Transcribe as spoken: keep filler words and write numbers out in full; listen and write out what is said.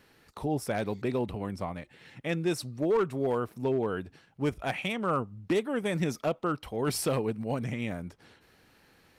Cool saddle, big old horns on it. And this war dwarf lord with a hammer bigger than his upper torso in one hand.